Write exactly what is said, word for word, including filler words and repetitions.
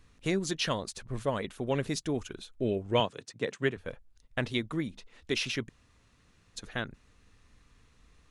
Here was a chance to provide for one of his daughters, or rather to get rid of her, and he agreed that she should be of hand.